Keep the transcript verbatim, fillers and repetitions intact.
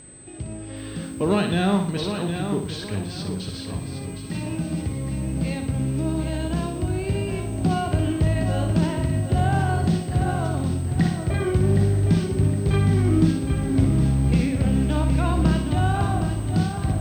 Well, right now, Mister Well, right Okie now, Brooks is going to sing us a song.